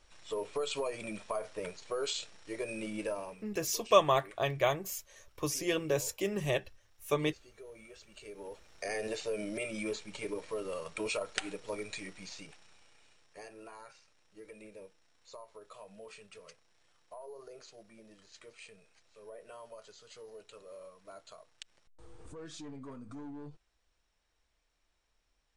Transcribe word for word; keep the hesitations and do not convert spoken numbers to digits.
So first of all, you need five things. First, you're gonna need um. Des Supermarkteingangs posieren der Skinhead vermittelt U S B cable and just a mini U S B cable for the DualShock three to plug into your P C. And last, you're gonna need a software called MotionJoy. All the links will be in the description. So right now, I'm about to switch over to the laptop. First, you're gonna go into Google.